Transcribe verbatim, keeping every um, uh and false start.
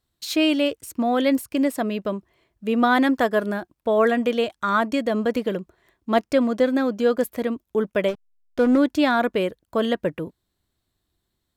റഷ്യയിലെ സ്മോലെൻസ്കിന് സമീപം വിമാനം തകർന്ന് പോളണ്ടിലെ ആദ്യ ദമ്പതികളും മറ്റ് മുതിർന്ന ഉദ്യോഗസ്ഥരും ഉൾപ്പെടെ തൊണ്ണൂറ്റിയാറ് പേർ കൊല്ലപ്പെട്ടു.